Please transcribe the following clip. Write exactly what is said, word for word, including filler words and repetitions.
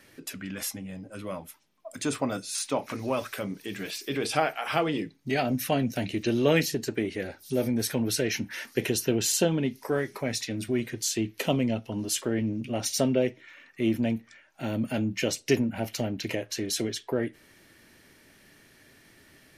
to be listening in as well. I just want to stop and welcome Idris. Idris, how, how are you? Yeah, I'm fine, thank you. Delighted to be here, loving this conversation, because there were so many great questions we could see coming up on the screen last Sunday evening um, and just didn't have time to get to. So it's great